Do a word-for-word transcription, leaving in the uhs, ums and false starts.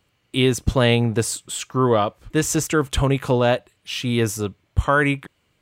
is playing this screw up. This sister of Toni Collette, she is a party